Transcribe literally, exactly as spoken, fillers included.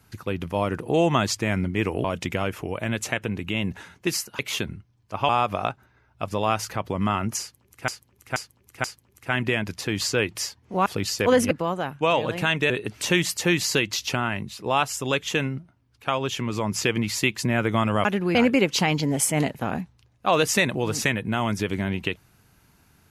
divided almost down the middle to go for, and it's happened again. This election, the whole lava of the last couple of months, came down to two seats. What? Well, there's no bother. Well, really. It came down to two, two seats changed. Last election, Coalition was on seventy-six. Now they're going to up. How did we? Been a bit of change in the Senate, though. Oh, the Senate. Well, the Senate, no one's ever going to get